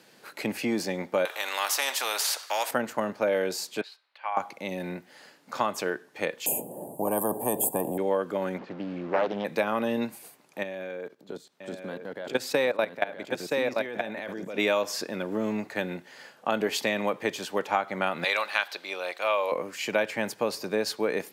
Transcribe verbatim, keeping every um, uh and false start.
confusing, but in Los Angeles, all French horn players just talk in concert pitch. Whatever pitch that you're going to be writing it down in, uh, just just, uh, okay. just say it like that, because just say it like that, then everybody else in the room can understand what pitches we're talking about, and they don't have to be like, oh, should I transpose to this? What if